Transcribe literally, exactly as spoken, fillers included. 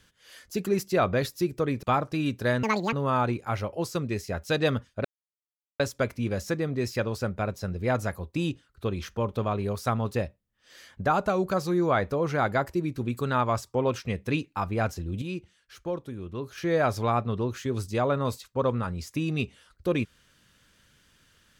Cyklisti a bežci, ktorí partii trénovali v januári až o osemdesiatsedem, respektíve sedemdesiatosem percent viac ako tí, ktorí športovali o samote. Dáta ukazujú aj to, že ak aktivitu vykonáva spoločne tri a viac ľudí, športujú dlhšie a zvládnu dlhšiu vzdialenosť v porovnaní s tými, ktorí